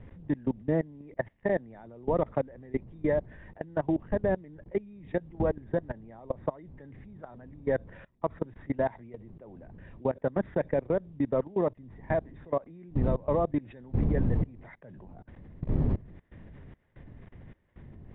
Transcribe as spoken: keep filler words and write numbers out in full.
اللبناني الثاني على الورقة الأمريكية أنه خلا من أي جدول زمني على صعيد تنفيذ عملية حصر السلاح بيد الدولة، وتمسك الرد بضرورة انسحاب إسرائيل من الأراضي الجنوبية التي تحتلها.